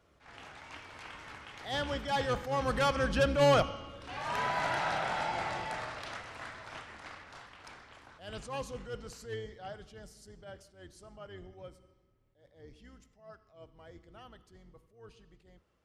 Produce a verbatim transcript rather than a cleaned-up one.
And we've got your former governor, Jim Doyle. And it's also good to see, I had a chance to see backstage somebody who was a, a huge part of my economic team before she became